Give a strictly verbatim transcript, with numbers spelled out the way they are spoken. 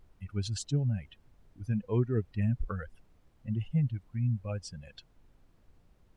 It was a still night, with an odor of damp earth and a hint of green buds in it.